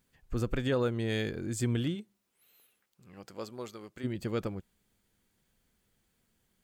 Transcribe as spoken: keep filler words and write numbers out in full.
за пределами Земли. Вот, и, возможно, вы примете в этом